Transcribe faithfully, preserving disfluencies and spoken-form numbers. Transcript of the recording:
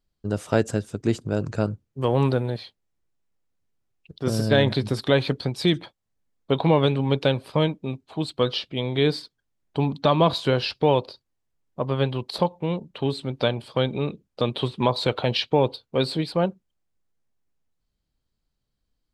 in der Freizeit verglichen werden kann. Warum denn nicht? Das ist ja eigentlich Ähm, das gleiche Prinzip. Weil guck mal, wenn du mit deinen Freunden Fußball spielen gehst, du, da machst du ja Sport. Aber wenn du zocken tust mit deinen Freunden, dann tust, machst du ja keinen Sport. Weißt du, wie ich es meine?